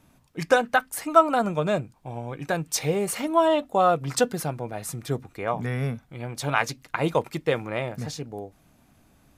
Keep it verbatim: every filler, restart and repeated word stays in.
일단 딱 생각나는 거는 어, 일단 제 생활과 밀접해서 한번 말씀드려볼게요. 네. 왜냐면 저는 아직 아이가 없기 때문에 네. 사실 뭐